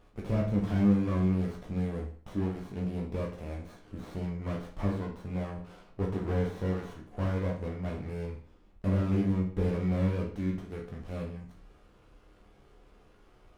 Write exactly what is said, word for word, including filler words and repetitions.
The captain kindly loaned me his canoe with two of his Indian deckhands, who seemed much puzzled to know what the rare service required of them might mean, and on leaving bade a merry adieu to their companions.